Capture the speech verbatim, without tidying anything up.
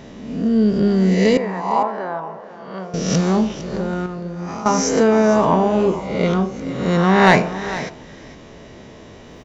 yeah, all the, you know, the pastor, all, you know, you know, like